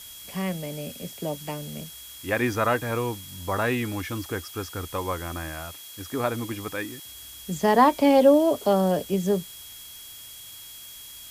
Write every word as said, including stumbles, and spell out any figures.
लिखा है मैंने इस लॉकडाउन में। यार ये जरा ठहरो बड़ा ही इमोशंस को एक्सप्रेस करता हुआ गाना है यार, इसके बारे में कुछ बताइए। जरा ठहरो इज अ